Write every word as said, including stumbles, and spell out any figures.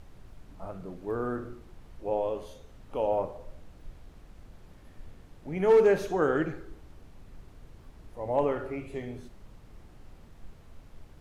And the Word was God. We know this word from other teachings